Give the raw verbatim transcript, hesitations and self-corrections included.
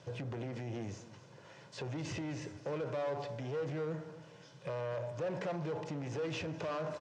that you believe he is. So this is all about behavior. Uh, then come the optimization part.